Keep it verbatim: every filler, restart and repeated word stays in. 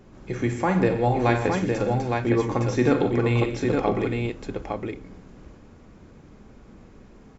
If we find that wildlife has returned, we will consider opening it to the public.